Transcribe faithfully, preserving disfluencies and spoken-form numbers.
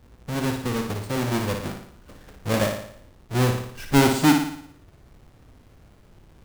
On resterait comme ça immédiatement. Voilà. Donc, je peux aussi